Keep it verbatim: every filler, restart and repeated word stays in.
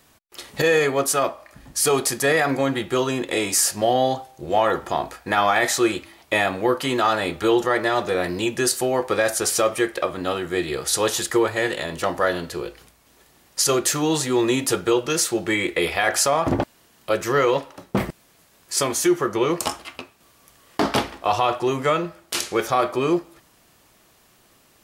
Hey, what's up? So today I'm going to be building a small water pump. Now I actually am working on a build right now that I need this for, but that's the subject of another video. So let's just go ahead and jump right into it. So tools you will need to build this will be a hacksaw, a drill, some super glue, a hot glue gun with hot glue,